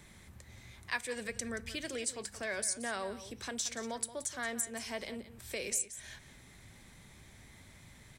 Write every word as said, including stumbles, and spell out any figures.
After the victim repeatedly told Claros no, he punched her multiple times in the head and face,